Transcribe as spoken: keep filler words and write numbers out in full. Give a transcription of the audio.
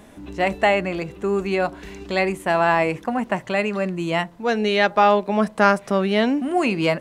Ya está en el estudio Clarisa Báez. ¿Cómo estás, Clary? Buen día. Buen día, Pau. ¿Cómo estás? ¿Todo bien? Muy bien.